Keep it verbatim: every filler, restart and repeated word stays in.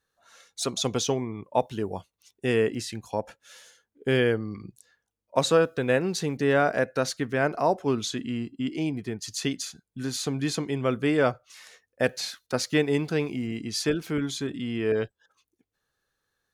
som, som personen oplever øh, i sin krop. Øhm, og så den anden ting, det er, at der skal være en afbrydelse i, i en identitet, som ligesom involverer, at der sker en ændring i, i selvfølelse, i, øh,